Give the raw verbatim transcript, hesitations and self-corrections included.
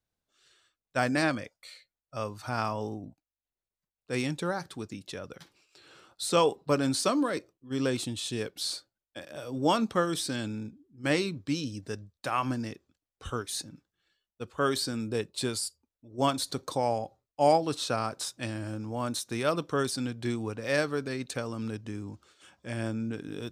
dynamic of how they interact with each other. So, but in some re- relationships, uh, one person may be the dominant person, the person that just wants to call all the shots and wants the other person to do whatever they tell them to do. And uh,